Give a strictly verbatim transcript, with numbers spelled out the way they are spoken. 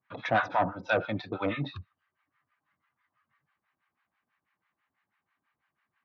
transform himself into the wind.